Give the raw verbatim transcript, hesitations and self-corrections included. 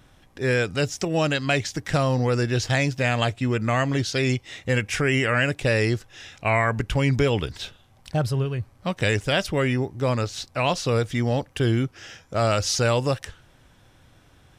Uh, that's the one that makes the cone where they just hangs down like you would normally see in a tree or in a cave or between buildings. Absolutely. Okay, so that's where you're going to also, if you want to, uh, sell the